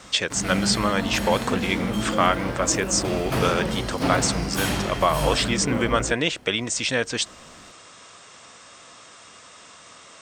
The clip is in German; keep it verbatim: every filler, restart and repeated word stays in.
schätzen. Da müssen wir mal die Sportkollegen fragen, was jetzt so äh, die Top-Leistungen sind. Aber ausschließen will man es ja nicht. Berlin ist die schnellste Stadt